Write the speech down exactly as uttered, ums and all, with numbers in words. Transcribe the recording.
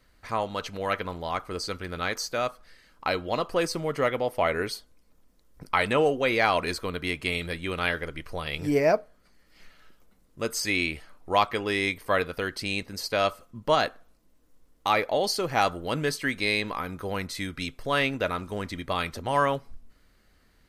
how much more I can unlock for the Symphony of the Night stuff. I want to play some more Dragon Ball FighterZ. I know A Way Out is going to be a game that you and I are going to be playing. Yep. Let's see. Rocket League, Friday the thirteenth and stuff. But I also have one mystery game I'm going to be playing that I'm going to be buying tomorrow.